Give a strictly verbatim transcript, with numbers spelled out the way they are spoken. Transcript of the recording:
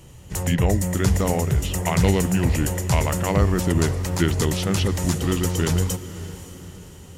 dinou trenta hores, Another Music, a la Cala R T V, des del cent set punt tres F M.